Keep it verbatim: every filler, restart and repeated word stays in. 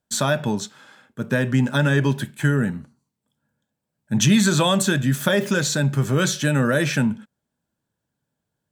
disciples, but they had been unable to cure him. And Jesus answered, "You faithless and perverse generation,